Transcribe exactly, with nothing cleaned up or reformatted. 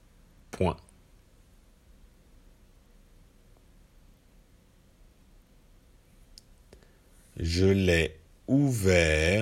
Point. Je l'ai ouvert